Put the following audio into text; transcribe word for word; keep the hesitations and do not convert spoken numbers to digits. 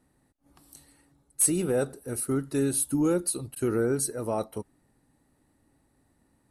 Cevert erfüllte Stewarts und Tyrrells Erwartungen.